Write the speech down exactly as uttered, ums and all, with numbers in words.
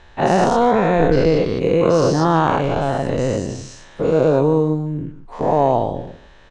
and it's not a film crawl.